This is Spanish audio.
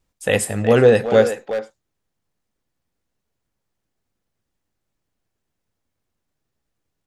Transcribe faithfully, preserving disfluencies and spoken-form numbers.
Se desenvuelve después.